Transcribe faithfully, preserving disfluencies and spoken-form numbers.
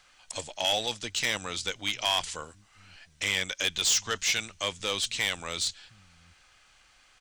of all of the cameras that we offer and a description of those cameras,